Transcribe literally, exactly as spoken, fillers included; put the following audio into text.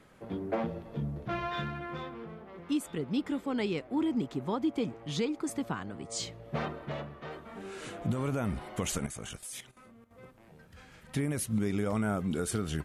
Ispred mikrofona je urednik i voditelj Željko Stefanović. Dobar dan, poštovani slušalci. trinaest miliona srdačnih